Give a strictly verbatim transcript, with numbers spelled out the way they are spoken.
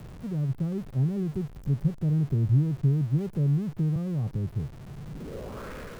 વ્યાવસાયિક એનાલિટિક્સ પૃથક્કરણ પેઢીઓ છે જે તેમની સેવાઓ આપે છે.